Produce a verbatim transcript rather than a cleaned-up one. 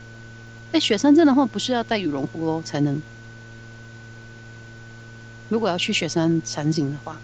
哎，雪山镇的话，不是要带羽绒服咯才能。如果要去雪山场景的话，